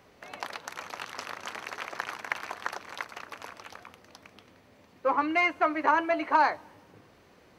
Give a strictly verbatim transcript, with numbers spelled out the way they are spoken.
तो हमने इस संविधान में लिखा है